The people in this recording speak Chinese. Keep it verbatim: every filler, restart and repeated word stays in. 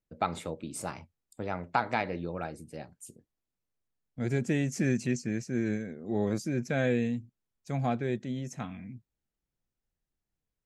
棒球比赛。我想大概的由来是这样子。我的这一次其实是我是在中华队第一场